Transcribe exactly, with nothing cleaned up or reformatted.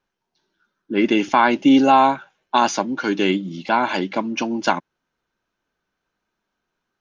你哋快啲啦!阿嬸佢哋依家喺金鐘站